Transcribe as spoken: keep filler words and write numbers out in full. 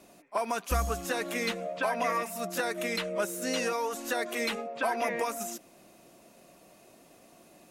All my trappers checking, all my hustlers checking, my C E Os checking, all my bosses